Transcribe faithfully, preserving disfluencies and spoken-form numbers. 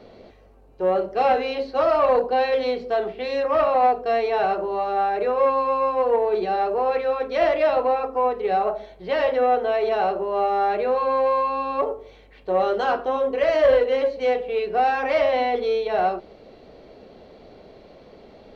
Только высокой листом широко я говорю, я говорю, дерево кудряво, зеленое говорю, что на том древе свечи горели я.